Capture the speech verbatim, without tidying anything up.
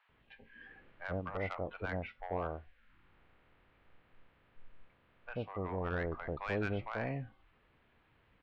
and brush up the next four. This will go very quickly this way.